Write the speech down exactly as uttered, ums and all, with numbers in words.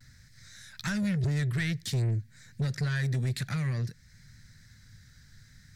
I will be a great king, not like the weak Harold